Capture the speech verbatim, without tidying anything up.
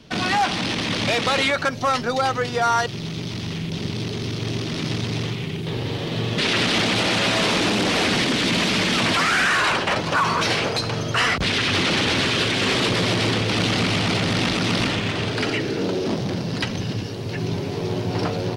Hey, buddy, you're confirmed, whoever you are.